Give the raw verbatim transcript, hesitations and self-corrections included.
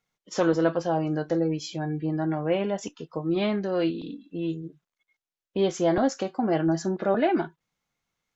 Solo se la pasaba viendo televisión, viendo novelas y que comiendo y, y, y decía, no, es que comer no es un problema.